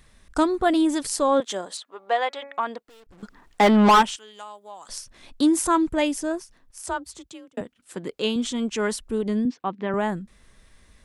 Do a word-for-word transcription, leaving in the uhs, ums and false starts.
Companies of soldiers were billeted on the paper, and martial law was, in some places, substituted for the ancient jurisprudence of the realm.